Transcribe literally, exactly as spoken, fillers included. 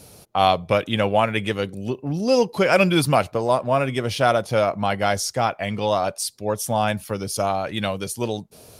Uh, but, you know, wanted to give a l- little quick, I don't do this much, but lo- wanted to give a shout out to my guy, Scott Engel at Sportsline for this, uh, you know, this little